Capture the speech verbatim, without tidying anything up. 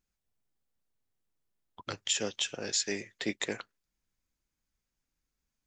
अच्छा अच्छा, ऐसे ही ठीक है।